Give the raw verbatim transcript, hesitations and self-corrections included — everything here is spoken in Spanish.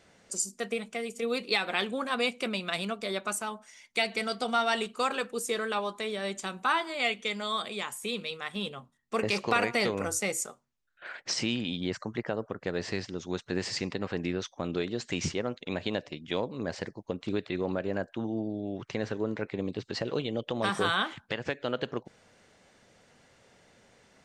Entonces te tienes que distribuir y habrá alguna vez que me imagino que haya pasado que al que no tomaba licor le pusieron la botella de champaña y al que no, y así me imagino, porque Es es parte del correcto. proceso. Sí, y es complicado porque a veces los huéspedes se sienten ofendidos cuando ellos te hicieron. Imagínate, yo me acerco contigo y te digo, Mariana, ¿tú tienes algún requerimiento especial? Oye, no tomo alcohol. Ajá, Perfecto, no te preocupes.